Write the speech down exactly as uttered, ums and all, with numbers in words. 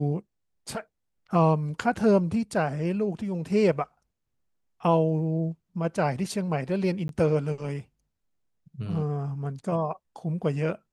ใช่เอ่มค่าเทอมที่จ่ายให้ลูกที่กรุงเทพอ่ะเอามาจ่ายที่เชียงใหม่ได้เรียนอินเตอร์เลยอืเออมมันก็คุ้มกว่าเยอะ